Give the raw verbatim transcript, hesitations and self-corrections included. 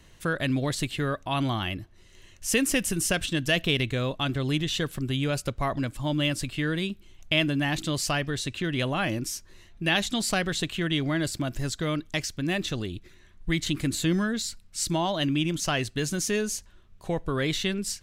and more secure online. Since its inception a decade ago, under leadership from the U S Department of Homeland Security and the National Cybersecurity Alliance, National Cybersecurity Awareness Month has grown exponentially, reaching consumers, small and medium-sized businesses, corporations,